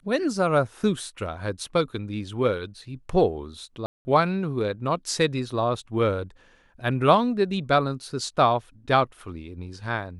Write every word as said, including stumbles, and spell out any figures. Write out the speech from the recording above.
When Zarathustra had spoken these words, he paused, like one who had not said his last word, and long did he balance the staff doubtfully in his hand.